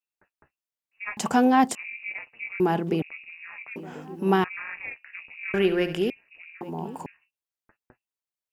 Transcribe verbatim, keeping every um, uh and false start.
To ka ng'ato mar bedo ma riwe gi moko